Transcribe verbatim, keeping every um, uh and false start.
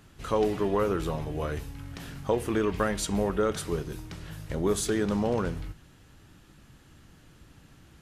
Colder weather's on the way. Hopefully it'll bring some more ducks with it, and we'll see you in the morning.